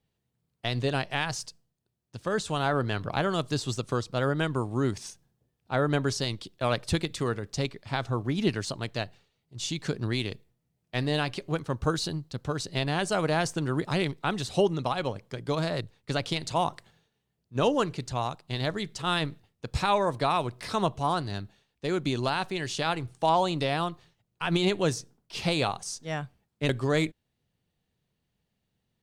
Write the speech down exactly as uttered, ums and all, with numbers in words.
And then I asked, the first one I remember, I don't know if this was the first, but I remember Ruth. I remember saying, or like took it to her to take, have her read it or something like that. And she couldn't read it. And then I went from person to person. And as I would ask them to read, I didn't, I'm just holding the Bible, like, like go ahead, because I can't talk. No one could talk. And every time the power of God would come upon them, they would be laughing or shouting, falling down. I mean, it was chaos. Yeah. And a great